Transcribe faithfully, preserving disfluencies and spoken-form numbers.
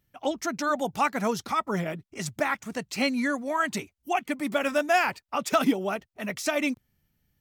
Ultra-durable pocket hose Copperhead is backed with a ten-year warranty. What could be better than that? I'll tell you what, an exciting